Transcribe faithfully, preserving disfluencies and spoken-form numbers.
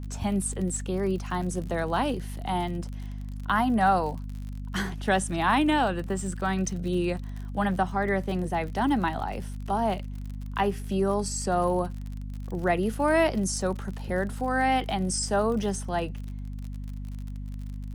tense and scary times of their life. And I know, trust me, I know that this is going to be one of the harder things I've done in my life, but I feel so ready for it and so prepared for it and so just like